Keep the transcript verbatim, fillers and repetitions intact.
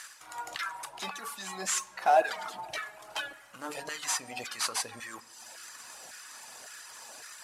O que, que eu fiz nesse cara, mano? Na verdade, esse vídeo aqui só serviu